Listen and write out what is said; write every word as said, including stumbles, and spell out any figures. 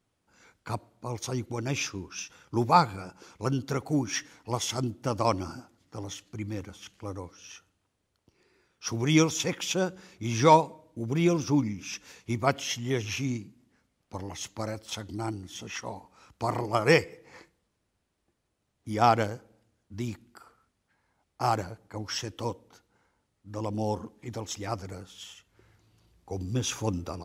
cap als aiguaneixos, l'obaga, l'entrecuix, la santa dona de les primeres clarors. S'obria el sexe i jo obria els ulls i vaig llegir per les parets sagnants això, parlaré. I ara dic, ara que ho sé tot, de l'amor i dels lladres, com més fonda